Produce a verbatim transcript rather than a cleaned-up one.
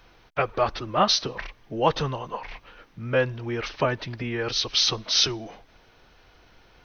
A battle master? What an honor. Men, we're fighting the heirs of Sun Tzu.